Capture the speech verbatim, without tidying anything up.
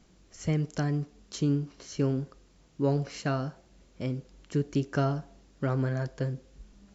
SAM Tan Chin Siong Wang Sha and Juthika Ramanathan